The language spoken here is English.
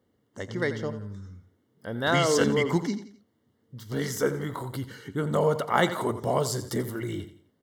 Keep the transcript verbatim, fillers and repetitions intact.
Thank you, Rachel. And now please send me a cookie. Please send me a cookie. You know what? I could positively